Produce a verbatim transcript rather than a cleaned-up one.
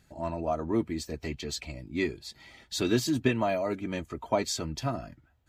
on a lot of rupees that they just can't use. So this has been my argument for quite some time.